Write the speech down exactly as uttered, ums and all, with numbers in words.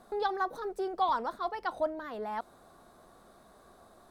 ยอมรับความจริงก่อนว่าเขาไปกับคนใหม่แล้ว